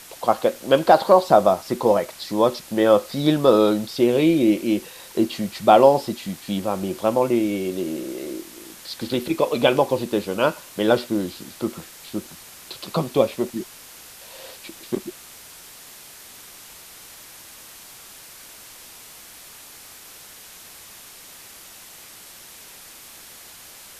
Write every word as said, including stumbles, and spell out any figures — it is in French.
Même quatre heures, ça va, c'est correct. Tu vois, tu te mets un film, euh, une série et, et, et tu, tu balances et tu, tu y vas. Mais vraiment, les. les... Parce que je l'ai fait quand, également quand j'étais jeune, hein, mais là, je peux, je, je peux plus. Je peux plus. Comme toi, je peux plus. Je, je peux plus.